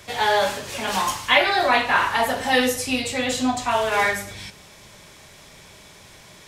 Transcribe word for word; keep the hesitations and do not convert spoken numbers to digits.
of Panama. I really like that as opposed to traditional travel yards